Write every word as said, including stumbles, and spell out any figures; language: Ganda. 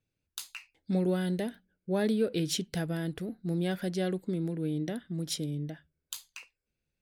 Mu Rwanda waliyo ekittabantu mu myaka gya lukumi mu lwenda mu kyenda.